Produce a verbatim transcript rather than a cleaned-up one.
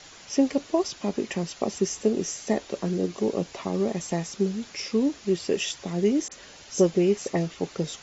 Singapore's public transport system is set to undergo a thorough assessment through research studies, surveys and focus